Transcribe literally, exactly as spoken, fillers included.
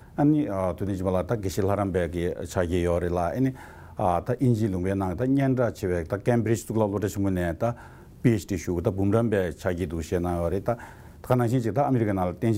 Ani tunijmala ta gishilharam bagi chagi yorila ini ta inji lungbe nang ta nyandra chiwe ta Cambridge tukla lore chumune ta PhD shu ta bumrambe chagi dushe na yori ta tkana shinji ta American al